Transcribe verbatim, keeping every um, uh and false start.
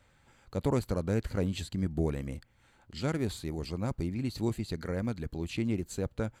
который страдает хроническими болями. Джарвис и его жена появились в офисе Грэма для получения рецепта